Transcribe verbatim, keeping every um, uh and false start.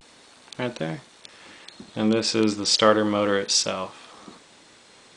right there. And this is the starter motor itself.